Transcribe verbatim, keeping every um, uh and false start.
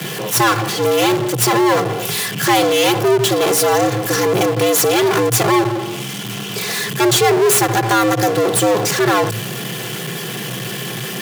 Tsa ne tsa o khai ne ku chile zol kan ente zen ang tsa o kan chen sat ata na ka du chu tharau